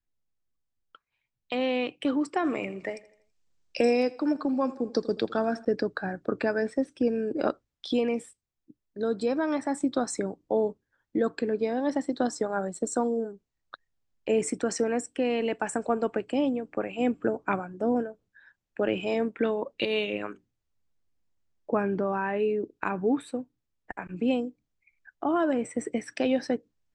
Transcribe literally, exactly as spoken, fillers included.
Eh, que justamente, eh, como que un buen punto que tú acabas de tocar, porque a veces quien, o quienes lo llevan a esa situación o lo que lo llevan a esa situación a veces son eh, situaciones que le pasan cuando pequeño, por ejemplo, abandono, por ejemplo, eh, cuando hay abuso también, o a veces es que ellos se